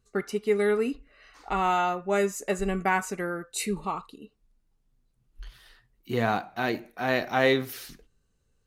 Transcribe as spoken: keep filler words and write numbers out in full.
particularly, uh, was as an ambassador to hockey. Yeah, I, I, I've,